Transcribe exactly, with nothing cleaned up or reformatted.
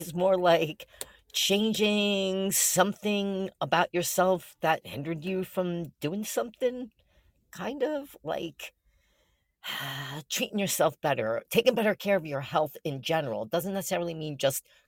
is more like changing something about yourself that hindered you from doing something, kind of like treating yourself better, taking better care of your health in general. It doesn't necessarily mean just